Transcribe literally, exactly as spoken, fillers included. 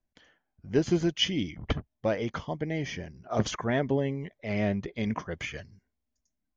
This is achieved by a combination of scrambling and encryption.